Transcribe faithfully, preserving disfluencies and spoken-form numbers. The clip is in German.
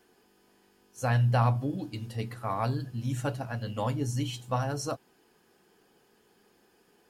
Sein Darboux-Integral lieferte eine neue Sichtweise